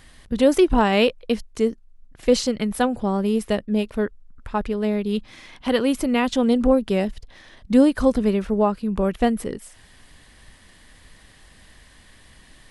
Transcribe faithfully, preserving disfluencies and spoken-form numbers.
Josie Pye, if deficient in some qualities that make for popularity, had at least a natural and inborn gift, duly cultivated for walking board fences.